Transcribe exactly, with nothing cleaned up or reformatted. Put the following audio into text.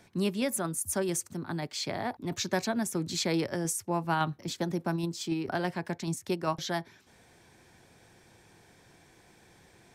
nie wiedząc, co jest w tym aneksie. Przytaczane są dzisiaj słowa świętej pamięci Lecha Kaczyńskiego, że